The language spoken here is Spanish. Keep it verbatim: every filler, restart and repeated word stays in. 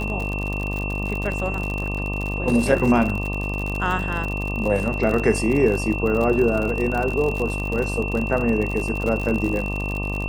como qué persona. Porque, como ser humano. Ajá. Bueno, claro que sí, si puedo ayudar en algo, por supuesto. Cuéntame de qué se trata el dilema.